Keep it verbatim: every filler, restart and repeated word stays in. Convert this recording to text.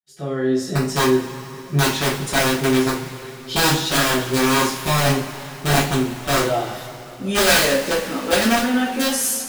stories into nature photography is a huge challenge, but it was fun when I can pull it off. Yeah, definitely. And I mean, I guess